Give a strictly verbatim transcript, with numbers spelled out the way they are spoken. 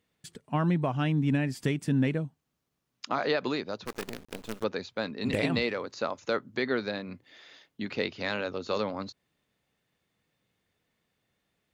army behind the United States in NATO? Uh, yeah, I believe that's what they do in terms of what they spend in, in NATO itself. They're bigger than U K, Canada, those other ones.